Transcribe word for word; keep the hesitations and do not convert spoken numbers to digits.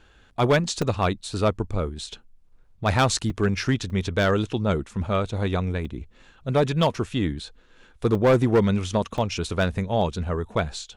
I went to the Heights as I proposed. My housekeeper entreated me to bear a little note from her to her young lady, and I did not refuse, for the worthy woman was not conscious of anything odd in her request.